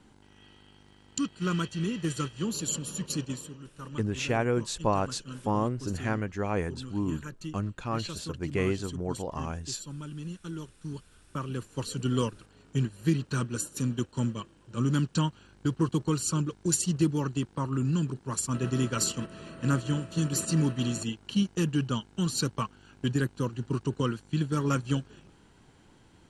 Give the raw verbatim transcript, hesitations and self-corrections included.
In the shadowed spots, fauns and hamadryads wooed, unconscious of the gaze of mortal eyes. Une véritable scène de combat. Dans le même temps, le protocole semble aussi débordé par le nombre croissant des délégations. Un avion vient de s'immobiliser. Qui est dedans? On ne sait pas. Le directeur du protocole file vers l'avion.